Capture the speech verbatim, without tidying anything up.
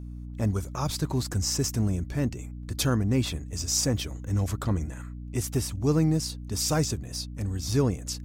And with obstacles consistently impending, determination is essential in overcoming them. It's this willingness, decisiveness, and resilience